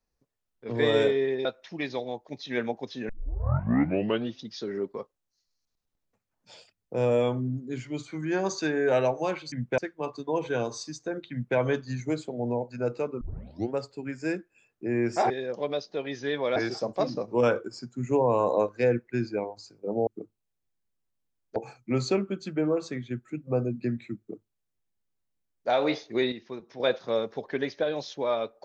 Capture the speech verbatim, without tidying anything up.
Ouais. Et tous les ans, continuellement, continuellement. Vraiment magnifique ce jeu, quoi. Euh, et je me souviens, c'est. Alors, moi, je sais que maintenant, j'ai un système qui me permet d'y jouer sur mon ordinateur, de remasteriser. Et c'est Ah, et remasterisé, voilà, et c'est c'est sympa tout- ça. ouais, c'est toujours un, un réel plaisir, hein. C'est vraiment. Le seul petit bémol, c'est que j'ai plus de manette GameCube, quoi. Ah oui, oui, il faut pour être, euh, pour que l'expérience soit